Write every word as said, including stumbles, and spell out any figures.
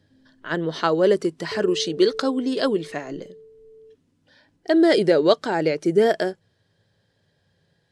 عن محاولة التحرش بالقول أو الفعل. أما إذا وقع الاعتداء